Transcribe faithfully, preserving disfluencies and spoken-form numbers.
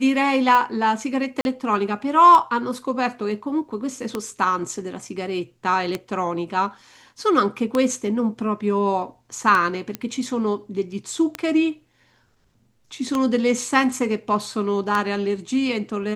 direi la, la sigaretta elettronica, però hanno scoperto che comunque queste sostanze della sigaretta elettronica sono anche queste non proprio sane, perché ci sono degli zuccheri, ci sono delle essenze che possono dare allergie,